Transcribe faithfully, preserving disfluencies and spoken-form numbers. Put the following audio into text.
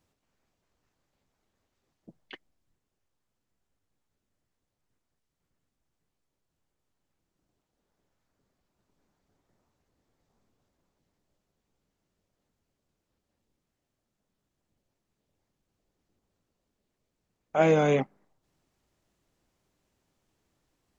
ايوه ايوه.